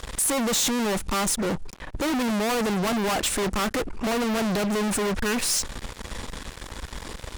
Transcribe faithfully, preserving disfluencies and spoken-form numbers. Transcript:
Save the schooner if possible. There will be more than one watch for your pocket, more than one doubling for your purse.